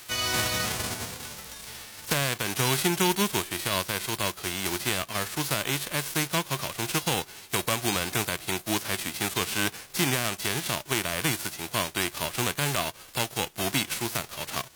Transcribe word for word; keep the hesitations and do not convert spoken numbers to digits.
在本周，新州多所学校在收到可疑邮件而疏散 H S C 高考考生之后，有关部门正在评估采取新措施，尽量减少未来类似情况对考生的干扰，包括不必疏散考场。